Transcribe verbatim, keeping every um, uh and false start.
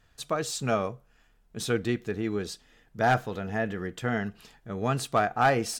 by snow, so deep that he was baffled and had to return, and once by ice